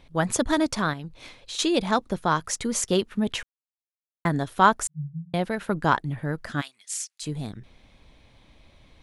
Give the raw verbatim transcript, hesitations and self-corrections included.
Once upon a time, she had helped the fox to escape from a tree, and the fox had never forgotten her kindness to him.